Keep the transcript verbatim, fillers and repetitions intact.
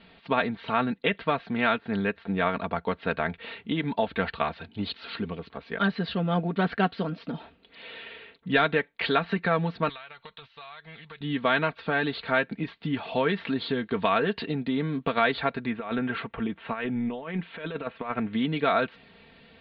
Zwar in Zahlen etwas mehr als in den letzten Jahren, aber Gott sei Dank eben auf der Straße nichts Schlimmeres passiert. Das ist schon mal gut. Was gab's sonst noch? Ja, der Klassiker, muss man leider Gottes sagen, über die Weihnachtsfeierlichkeiten ist die häusliche Gewalt. In dem Bereich hatte die saarländische Polizei neun Fälle, das waren weniger als